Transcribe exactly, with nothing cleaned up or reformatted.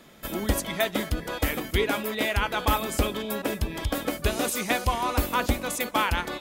O whisky Red Bull, quero ver a mulherada balançando o bumbum. Dança e rebola, agita sem parar.